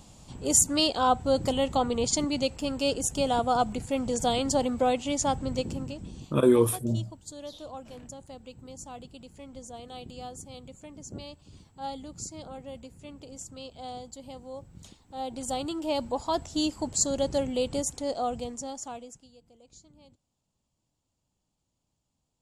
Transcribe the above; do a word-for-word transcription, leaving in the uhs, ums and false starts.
इसमें आप colour combination भी देखेंगे, इसके अलावा आप डिफरेंट डिज़ाइंस और एम्ब्रॉयडरी साथ में देखेंगे। बहुत ही खूबसूरत ऑर्गेन्जा फैब्रिक में साड़ी के डिफरेंट डिज़ाइन आइडियाज़ हैं, डिफरेंट इसमें लुक्स हैं और डिफरेंट इसमें जो है वो डिज़ाइनिंग है। बहुत ही खूबसूरत और लेटेस्ट ऑर्गेन्जा साड़ीज़ की ये कलेक्शन है।